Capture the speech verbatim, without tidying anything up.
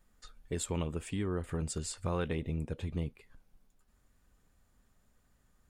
is one of the few references validating the technique.